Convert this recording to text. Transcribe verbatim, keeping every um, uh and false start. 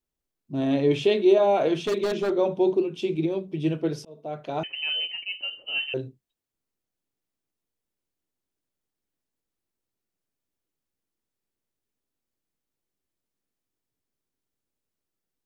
É, eu cheguei a, eu cheguei a jogar um pouco no Tigrinho, pedindo para ele soltar a carta.